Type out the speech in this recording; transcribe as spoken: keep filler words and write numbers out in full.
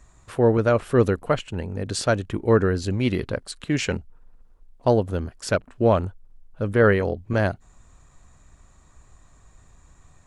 for without further questioning they decided to order his immediate execution, all of them except one, a very old man.